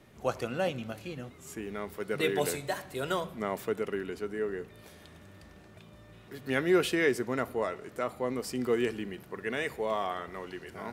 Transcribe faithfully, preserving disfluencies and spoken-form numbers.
¿Jugaste online, imagino? Sí, no, fue terrible. ¿Depositaste o no? No, fue terrible. Yo te digo que... Mi amigo llega y se pone a jugar. Estaba jugando cinco diez Limit, porque nadie jugaba No Limit, ¿no?